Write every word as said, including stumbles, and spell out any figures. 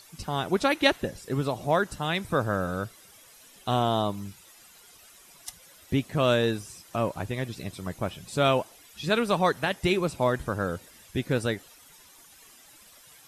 time, which I get this. It was a hard time for her um, because, oh, I think I just answered my question. So she said it was a hard, that date was hard for her because, like,